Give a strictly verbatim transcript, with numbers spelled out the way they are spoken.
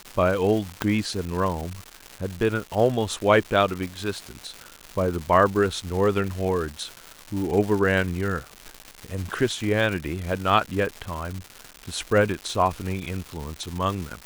by old Greece and Rome had been almost wiped out of existence by the barbarous northern hordes who overran Europe, and Christianity had not yet time to spread its softening influence among them.